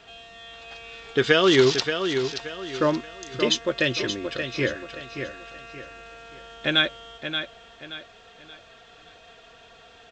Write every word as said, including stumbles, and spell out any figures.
the value, the value, the value from this potentiometer here, here, here, and I, and I, and I.